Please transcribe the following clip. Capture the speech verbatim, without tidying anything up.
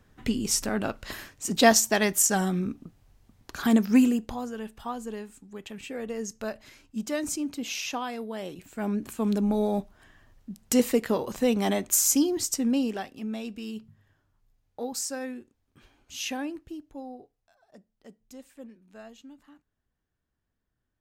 Happy startup suggests that it's um, kind of really positive, positive, which I'm sure it is, but you don't seem to shy away from, from the more difficult thing. And it seems to me like you may be also showing people a, a different version of happiness.